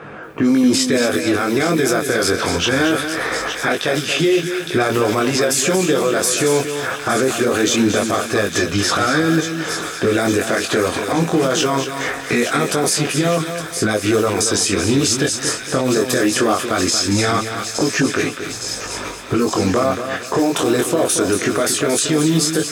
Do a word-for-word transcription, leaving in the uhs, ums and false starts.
Le ministère iranien des Affaires étrangères a qualifié la normalisation des relations avec le régime d'apartheid d'Israël de l'un des facteurs encourageants et intensifiant la violence sioniste dans les territoires palestiniens occupés. Le combat contre les forces d'occupation sionistes